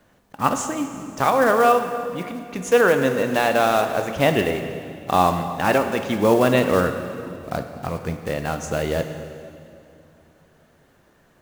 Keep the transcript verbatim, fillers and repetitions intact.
Honestly, Tyler Herro, you can consider him in, in that uh, as a candidate. Um, I don't think he will win it, or I, I don't think they announced that yet.